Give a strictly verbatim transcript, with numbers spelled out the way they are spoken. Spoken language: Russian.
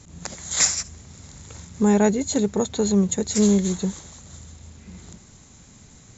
мои родители просто замечательные люди